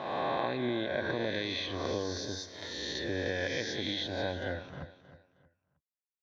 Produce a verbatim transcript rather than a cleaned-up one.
any accommodation closest to the exhibition center.